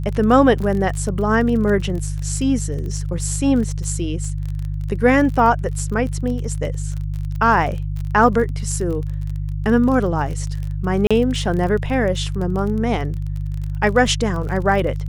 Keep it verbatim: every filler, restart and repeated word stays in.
At the moment when that sublime emergence ceases, or seems to cease, the grand thought that smites me is this: I, Albert Tissu, am immortalized. My name shall never perish from among men. I rush down, I write it.